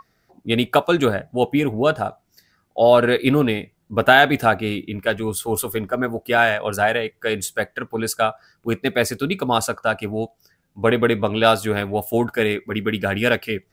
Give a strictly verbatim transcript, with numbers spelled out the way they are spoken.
यानी कपल जो है वो अपीयर हुआ था और इन्होंने बताया भी था कि इनका जो सोर्स ऑफ इनकम है वो क्या है। और जाहिर है एक इंस्पेक्टर पुलिस का वो इतने पैसे तो नहीं कमा सकता कि वो बड़े बड़े बंगलास जो हैं वो अफोर्ड करे, बड़ी बड़ी गाड़ियां रखे।